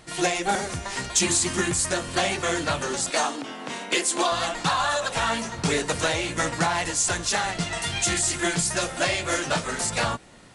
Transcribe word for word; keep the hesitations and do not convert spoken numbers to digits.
Flavor, juicy fruits, the flavor lovers gum. It's one of a kind, with a flavor bright as sunshine. Juicy fruits, the flavor lovers gum.